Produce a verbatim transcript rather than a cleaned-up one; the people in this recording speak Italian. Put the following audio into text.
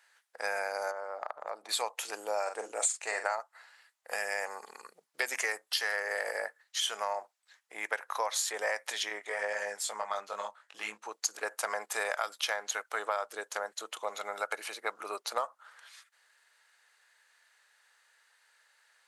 eh, al di sotto della, della scheda, eh, vedi che c'è, ci sono i percorsi elettrici che insomma mandano l'input direttamente al centro e poi va direttamente tutto quanto nella periferica Bluetooth, no?